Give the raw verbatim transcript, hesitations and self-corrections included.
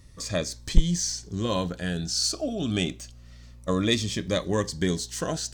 has peace, love, and soulmate. A relationship that works builds trust,